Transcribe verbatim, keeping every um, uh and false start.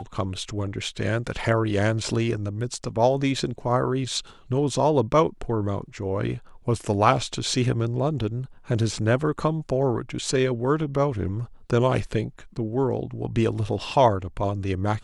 comes to understand that Harry Annesley, in the midst of all these inquiries, knows all about poor Mountjoy, was the last to see him in London, and has never come forward to say a word about him, then I think the world will be a little hard upon the Immaculate